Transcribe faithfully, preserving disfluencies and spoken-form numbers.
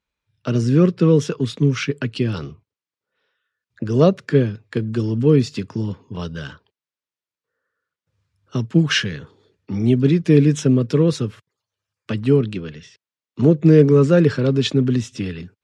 развертывался уснувший океан. Гладкая, как голубое стекло, вода. Опухшие, небритые лица матросов подергивались. Мутные глаза лихорадочно блестели.